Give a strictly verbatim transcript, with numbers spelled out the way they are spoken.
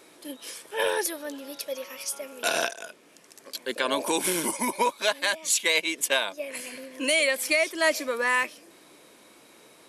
Doen. Zo van die, weet je waar die rare stem is? Uh, ik kan ook gewoon moeren en scheten. Nee, dat scheten laat je maar weg.